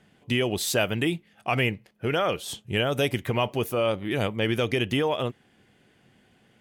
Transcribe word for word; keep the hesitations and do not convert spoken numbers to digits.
deal was seventy. I mean, who knows? You know, they could come up with, a, you know, maybe they'll get a deal.